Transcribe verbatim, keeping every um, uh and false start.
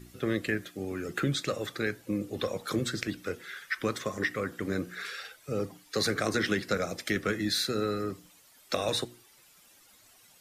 geht, wo ja Künstler auftreten oder auch grundsätzlich bei Sportveranstaltungen, dass ein ganz ein schlechter Ratgeber ist, da so